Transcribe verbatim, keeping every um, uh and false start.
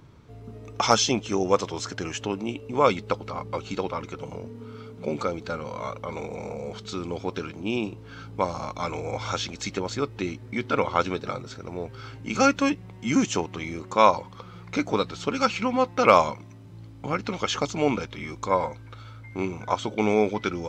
発信機をわざとつけてる人には言ったことは聞いたことあるけども、今回みたいなのはあの普通のホテルに、まあ、あの発信機ついてますよって言ったのは初めてなんですけども、意外と悠長というか、結構だってそれが広まったら割となんか死活問題というか、うん、あそこのホテルは